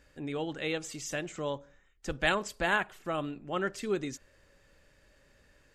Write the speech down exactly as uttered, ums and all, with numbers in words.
in the old A F C Central to bounce back from one or two of these